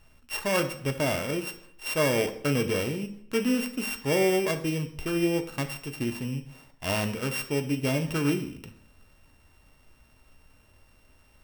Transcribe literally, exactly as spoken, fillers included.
charged the Fez shall in a day produce the scroll of the imperial constitution, and Erskine began to read.